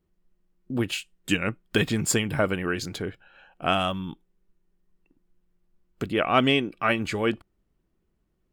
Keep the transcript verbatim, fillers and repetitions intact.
which, you know, they didn't seem to have any reason to. Um, but yeah, I mean, I enjoyed